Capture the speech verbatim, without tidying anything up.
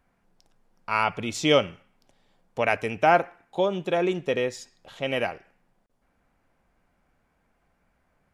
a prisión por atentar contra el interés general.